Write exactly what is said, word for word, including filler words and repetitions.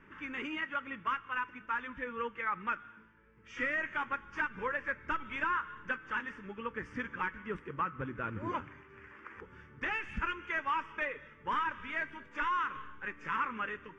की नहीं है जो अगली बात पर आपकी ताली उठे रोकेगा मत। शेर का बच्चा घोड़े से तब गिरा जब चालीस मुगलों के सिर काट दिए, उसके बाद बलिदान हुआ। देश धर्म के वास्ते वार दिए तो चार, अरे चार मरे तो